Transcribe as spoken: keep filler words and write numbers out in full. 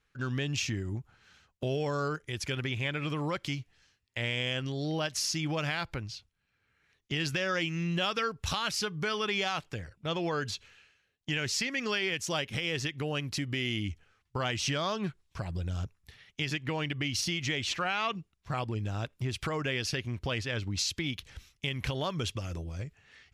Minshew, or it's going to be handed to the rookie, and let's see what happens. Is there another possibility out there? In other words, you know, seemingly it's like, hey, is it going to be Bryce Young? Probably not. Is it going to be C J Stroud? Probably not. His pro day is taking place as we speak in Columbus, by the way.